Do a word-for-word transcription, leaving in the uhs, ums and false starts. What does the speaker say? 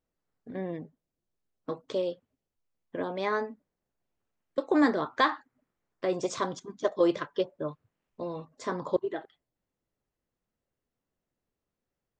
음, 오케이. 그러면 조금만 더 할까? 나 이제 잠 진짜 거의 다 깼어. 어, 잠 거의 다